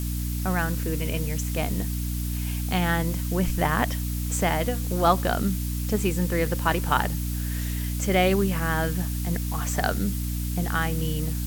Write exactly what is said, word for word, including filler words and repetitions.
around food and in your skin. And with that said, welcome to season three of the Potty Pod. Today we have an awesome, and I mean